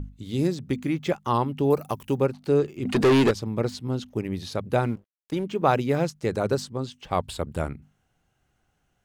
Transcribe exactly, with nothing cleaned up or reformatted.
یِہنٛز بِکری چھِ عام طور اکتوبر تہٕ ابتدٲئی دسمبرس منٛز کُنہِ وِزِ سپدان تہٕ یِم چھِ واریٛاہَس تعدادَس منٛز چھاپ سپدان۔